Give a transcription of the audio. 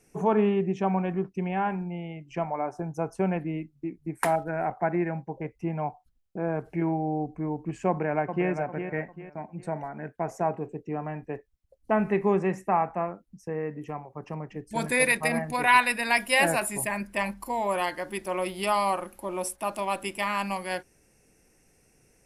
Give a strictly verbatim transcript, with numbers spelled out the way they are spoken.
fuori, diciamo, negli ultimi anni, diciamo, la sensazione di, di- di far apparire un pochettino eh, più, più, più sobria la Chiesa, perché no, insomma, nel passato effettivamente tante cose è stata, se diciamo facciamo Il eccezione per potere parentesi. temporale della Chiesa si Ecco. sente ancora, capito? Lo I O R, quello Stato Vaticano che